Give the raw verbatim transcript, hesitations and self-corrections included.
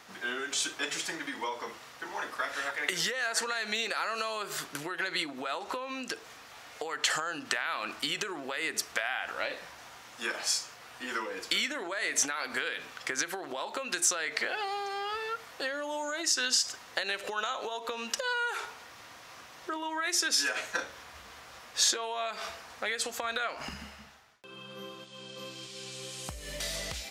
Interesting to be welcomed. Good morning, Cracker. How can I get yeah, that's what I mean. I don't know if we're gonna be welcomed or turned down. Either way, it's bad, right? Yes. Either way, it's bad. Either way, it's not good. Because if we're welcomed, it's like, uh, you're a little racist. And if we're not welcomed, uh, you're a little racist. Yeah. So, uh, I guess we'll find out.